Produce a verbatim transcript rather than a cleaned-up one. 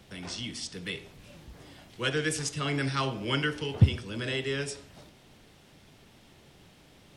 things used to be. Whether this is telling them how wonderful pink lemonade is,